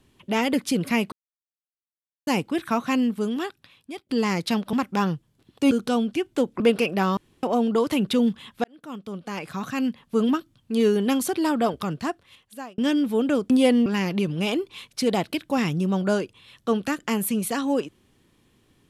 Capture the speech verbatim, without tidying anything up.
đã được triển khai giải quyết khó khăn vướng mắc, nhất là trong có mặt bằng. Tuy công tiếp tục, bên cạnh đó, theo ông Đỗ Thành Trung vẫn còn tồn tại khó khăn vướng mắc như năng suất lao động còn thấp, giải ngân vốn đầu tư nhiên là điểm nghẽn, chưa đạt kết quả như mong đợi. Công tác an sinh xã hội